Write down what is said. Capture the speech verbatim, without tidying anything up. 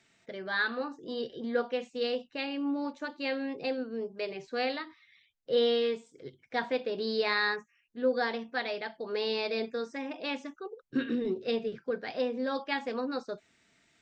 Entre vamos, y, y lo que sí es que hay mucho aquí en, en Venezuela es cafeterías, lugares para ir a comer, entonces eso es como, eh, disculpa, es lo que hacemos nosotros